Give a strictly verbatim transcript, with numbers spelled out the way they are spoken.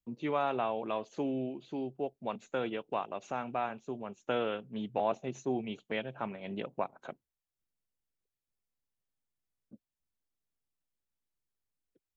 ตรงที่ว่าเราเราสู้สู้พวกมอนสเตอร์เยอะกว่าเราสร้างบ้านสู้มอนสเตอร์มีบอสให้สู้มีเควสให้ทำอะไรกันเยอะกว่าครับ